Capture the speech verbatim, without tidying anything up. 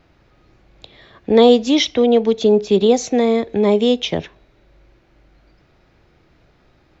найди что нибудь интересное на вечер